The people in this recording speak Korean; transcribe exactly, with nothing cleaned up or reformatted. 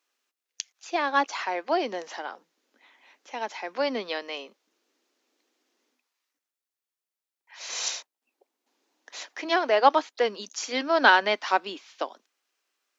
치아가 잘 보이는 사람. 치아가 잘 보이는 연예인. 그냥 내가 봤을 땐 이 질문 안에 답이 있어.